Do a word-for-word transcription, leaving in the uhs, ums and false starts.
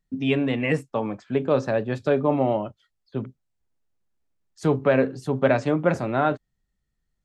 entienden esto, ¿me explico? O sea, yo estoy como su, super, superación personal,